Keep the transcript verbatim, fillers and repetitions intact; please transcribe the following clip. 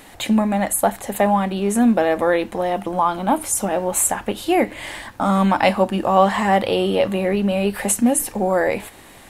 two more minutes left if I wanted to use them, but I've already blabbed long enough, so I will stop it here. Um, I hope you all had a very Merry Christmas, or